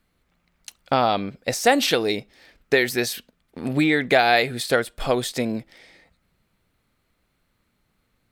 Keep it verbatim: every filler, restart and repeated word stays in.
um, essentially, there's this weird guy who starts posting